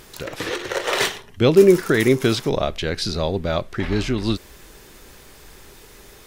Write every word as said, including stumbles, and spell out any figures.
stuff. Building and creating physical objects is all about pre-visualization.